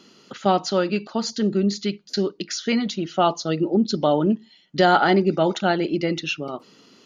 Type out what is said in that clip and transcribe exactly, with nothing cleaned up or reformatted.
Fahrzeuge kostengünstig zu Xfinity-Fahrzeugen umzubauen, da einige Bauteile identisch waren.